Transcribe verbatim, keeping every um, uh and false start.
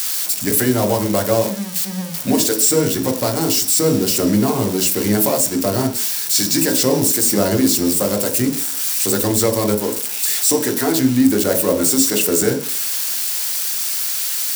Il a failli avoir une bagarre. Mm-hmm. Moi, j'étais tout seul, j'ai pas de parents, je suis tout seul, là, je suis un mineur, là, je peux rien faire, c'est des parents. Si je dis quelque chose, qu'est-ce qui va arriver? Si je vais me faire attaquer, je faisais comme si je n'entendais pas. Sauf que quand j'ai eu le livre de Jackie Robinson, ce que je faisais,